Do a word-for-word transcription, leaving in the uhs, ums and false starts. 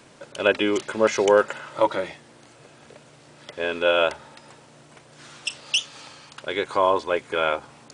and I do commercial work. Okay. And uh, I get calls like uh,